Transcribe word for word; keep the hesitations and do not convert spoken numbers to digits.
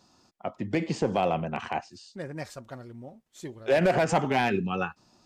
Από την Μπέκη σε βάλαμε να χάσεις. Ναι, δεν έχασα από κανένα λοιμό, σίγουρα. Δεν έχασα από κανένα λοιμό, αλλά